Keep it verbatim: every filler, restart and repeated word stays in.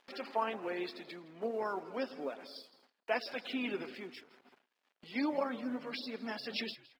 to find ways to do more with less. That's the key to the future. You are University of Massachusetts.